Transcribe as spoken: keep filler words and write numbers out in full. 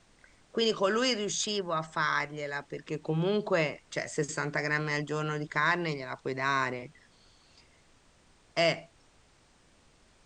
Quindi con lui riuscivo a fargliela perché comunque, cioè, sessanta grammi al giorno di carne gliela puoi dare. Eh,